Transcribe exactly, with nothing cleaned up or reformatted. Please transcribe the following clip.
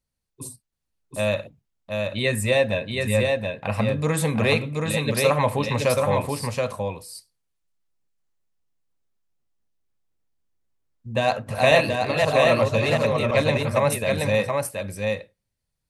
بص بص آه آه هي زياده هي زياده. زياده انا حبيت زياده بروزن انا حبيت بريك بروزن لان بصراحه ما بريك فيهوش لان مشاهد بصراحه ما فيهوش خالص. مشاهد خالص. ده انا تخيل ده انا مشهد ورا تخيل مشهدين، مشهد انت ورا بتتكلم في مشهدين، انت خمس بتتكلم في اجزاء خمس اجزاء.